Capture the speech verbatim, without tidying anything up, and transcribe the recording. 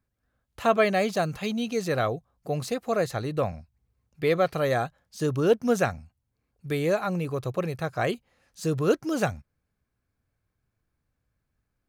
थाबायनाय जानथायनि गेजेराव गंसे फरायसालि दं, बे बाथ्राया जोबोद मोजां। बेयो आंनि गथ'फोरनि थाखाय जोबोद मोजां।